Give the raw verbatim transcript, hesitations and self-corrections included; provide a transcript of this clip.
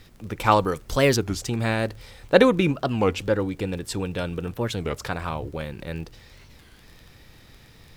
the caliber of players that this team had, that it would be a much better weekend than a two and done. But unfortunately, that's kind of how it went. And